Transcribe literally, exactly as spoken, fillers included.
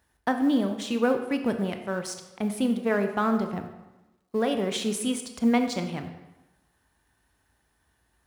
Of Neil she wrote frequently at first, and seemed very fond of him. Later she ceased to mention him.